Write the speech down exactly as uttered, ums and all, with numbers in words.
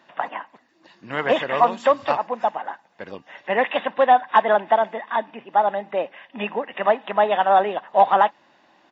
Vaya. nueve cero dos. Es con tontos ah, a punta pala. Perdón. Pero es que se pueda adelantar ante, anticipadamente ningún, que, vaya, que vaya a ganar la Liga. Ojalá.